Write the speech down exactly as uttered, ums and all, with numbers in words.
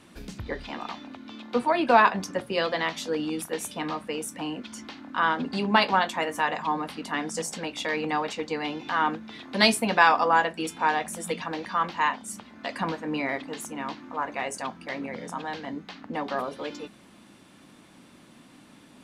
your camo. Before you go out into the field and actually use this camo face paint, um, you might want to try this out at home a few times just to make sure you know what you're doing. Um, the nice thing about a lot of these products is they come in compacts that come with a mirror, because, you know, a lot of guys don't carry mirrors on them, and no girl is really taking